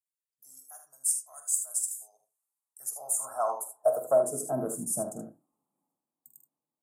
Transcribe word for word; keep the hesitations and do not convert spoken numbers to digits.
The Edmonds Arts Festival is also held at the Francis Anderson Centre.